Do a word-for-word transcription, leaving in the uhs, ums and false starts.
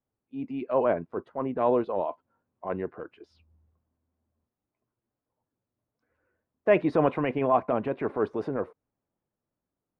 E D O N, for twenty dollars off on your purchase. Thank you so much for making Locked On Jets your first listen or